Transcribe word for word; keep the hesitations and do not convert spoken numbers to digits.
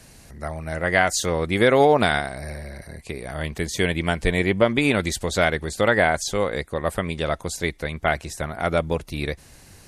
da un ragazzo di Verona eh, che aveva intenzione di mantenere il bambino, di sposare questo ragazzo, e con la famiglia l'ha costretta in Pakistan ad abortire.